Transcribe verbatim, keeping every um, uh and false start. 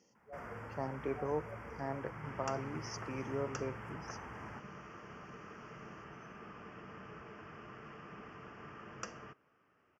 Cantaloupe and barley cereal bakeries.